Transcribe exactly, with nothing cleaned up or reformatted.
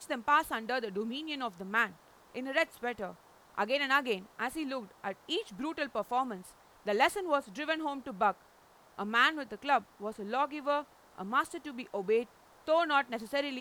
them pass under the dominion of the man in a red sweater. Again and again, as he looked at each brutal performance, the lesson was driven home to Buck. A man with a club was a lawgiver, a master to be obeyed, though not necessarily